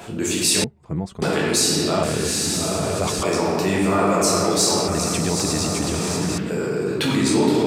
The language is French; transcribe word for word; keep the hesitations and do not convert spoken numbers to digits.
de fiction. Vraiment ce qu'on appelle le cinéma, ça va représenter vingt à vingt-cinq pour cent des étudiantes et des étudiants. Euh, tous les autres